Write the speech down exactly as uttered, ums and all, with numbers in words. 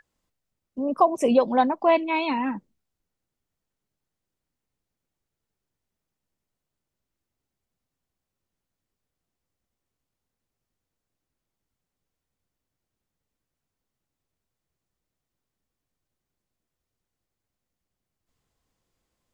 Ừ, không sử dụng là nó quên ngay à.